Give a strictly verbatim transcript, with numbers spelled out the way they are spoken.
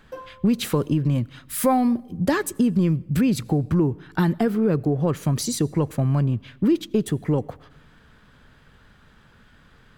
reach for evening. From that evening, breeze go blow and everywhere go hot from six o'clock for morning, reach eight o'clock.